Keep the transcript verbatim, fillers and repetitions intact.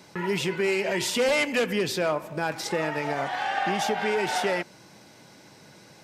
You should be ashamed of yourself not standing up. You should be ashamed.